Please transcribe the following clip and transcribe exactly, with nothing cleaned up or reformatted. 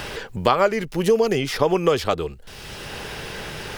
বাঙালির পুজো মানেই সমন্বয় সাধন।